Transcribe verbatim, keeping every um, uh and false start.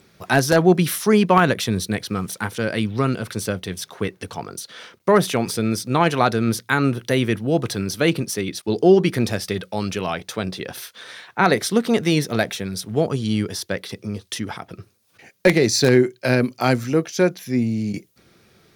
As there will be three by-elections next month after a run of Conservatives quit the Commons. Boris Johnson's, Nigel Adams and David Warburton's vacant seats will all be contested on July twentieth. Alex, looking at these elections, what are you expecting to happen? Okay, so um, I've looked at the